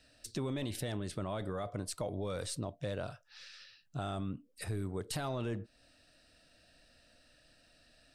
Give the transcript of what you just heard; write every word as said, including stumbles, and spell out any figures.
There were many families when I grew up, and it's got worse, not better, um, who were talented,